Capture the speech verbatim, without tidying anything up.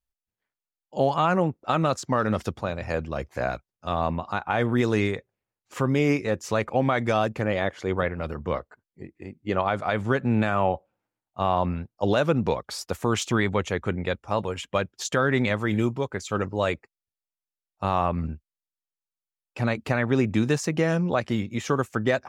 Oh, I don't, I'm not smart enough to plan ahead like that. Um, I, I really, for me, it's like, oh my God, can I actually write another book? You know, I've, I've written now um, eleven books, the first three of which I couldn't get published, but starting every new book, it's sort of like, um, can I, can I really do this again? Like you, you sort of forget